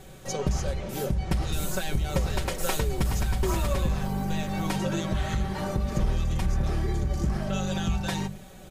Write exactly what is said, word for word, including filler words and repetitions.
So the second year. You know what I'm saying? You know what I'm saying? Bad group to the